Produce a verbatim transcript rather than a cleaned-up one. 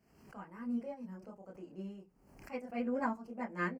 ก่อนหน้านี้ก็ยังเห็นทำตัวปกติดีใครจะไปรู้เราเขาคิดแบบนั้น